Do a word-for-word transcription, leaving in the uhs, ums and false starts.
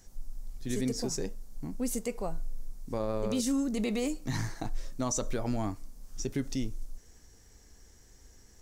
Tu devines ce que c'est? hmm? Oui, c'était quoi? Bah... Des bijoux, des bébés? Non, ça pleure moins. C'est plus petit.